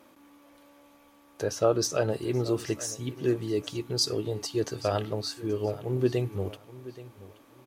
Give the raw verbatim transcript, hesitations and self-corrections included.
Deshalb ist eine ebenso flexible wie ergebnisorientierte Verhandlungsführung unbedingt notwendig.